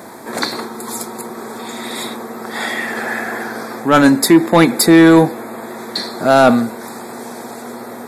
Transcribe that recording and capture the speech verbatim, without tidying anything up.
Running two point two. Um,